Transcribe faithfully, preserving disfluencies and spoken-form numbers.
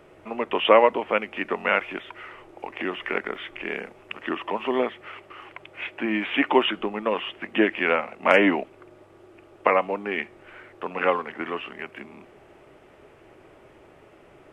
Το Σάββατο θα είναι και οι τομέαρχες, ο κ. Κρέκας και ο κ. Κόνσολας, στις είκοσι του μηνός στην Κέρκυρα Μαΐου, παραμονή των μεγάλων εκδηλώσεων για την